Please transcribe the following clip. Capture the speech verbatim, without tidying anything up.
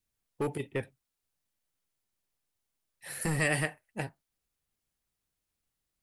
Júpiter.